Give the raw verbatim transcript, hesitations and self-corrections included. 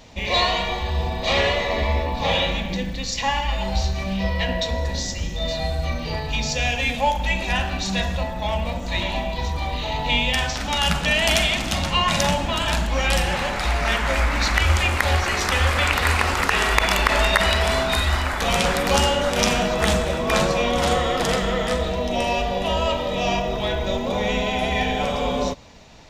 He tipped his hat and took a seat. He said he hoped he hadn't stepped upon my feet. He asked my name, I held my breath, and couldn't speak because he scared me to death. But what was the matter? Flop, flop, flop went the wheel.